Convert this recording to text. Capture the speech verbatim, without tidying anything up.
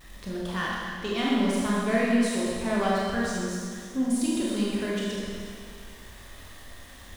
To the cat, the animal is found very useful to paralyzed persons who instinctively encourage it to